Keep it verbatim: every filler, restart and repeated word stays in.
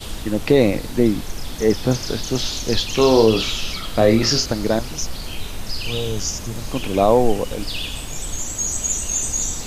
sino que de, estas, estos, estos países tan grandes pues tienen controlado el